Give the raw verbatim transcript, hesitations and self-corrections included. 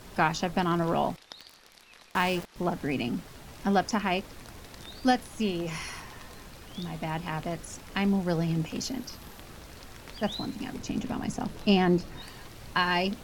Gosh, I've been on a roll. I love reading. I love to hike. Let's see. My bad habits. I'm really impatient. That's one thing I would change about myself. And I